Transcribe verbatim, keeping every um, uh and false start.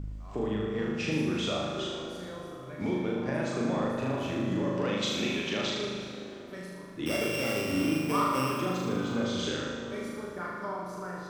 For your air chamber size. Movement past the mark tells you your brakes need adjustment. The other county need that an adjustment is necessary. Facebook.com slash